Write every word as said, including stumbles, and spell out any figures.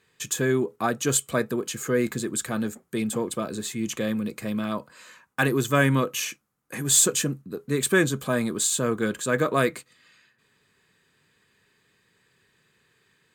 Witcher two. I just played The Witcher three because it was kind of being talked about as a huge game when it came out. And it was very much, it was such a, the experience of playing it was so good because I got like,